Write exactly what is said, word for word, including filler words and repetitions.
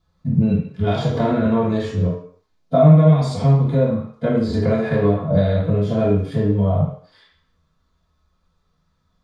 مم. لا عشان كمان نقعد نشوي بقى. طبعا بقى مع الصحاب وكده بتعمل ذكريات حلوة، آه كنا نشغل فيلم